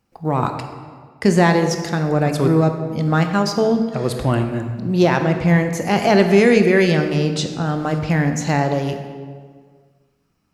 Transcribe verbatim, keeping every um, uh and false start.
rock, because that is kind of what That's I grew what, up in my household. That was playing then. Yeah, my parents, at, at a very, very young age, um, my parents had a